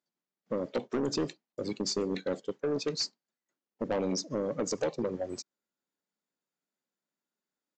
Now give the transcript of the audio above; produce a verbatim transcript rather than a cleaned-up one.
uh, top primitive. As you can see, we have two primitives, one is uh, at the bottom and one is